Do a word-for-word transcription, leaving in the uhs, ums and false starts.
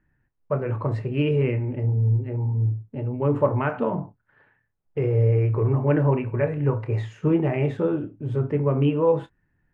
Cuando los conseguís en, en- en- en un buen formato, eh, con unos buenos auriculares, lo que suena eso, yo tengo amigos